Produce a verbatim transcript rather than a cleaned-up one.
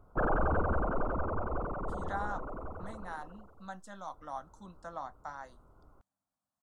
พิราบไม่งั้นมันจะหลอกหลอนคุณตลอดไป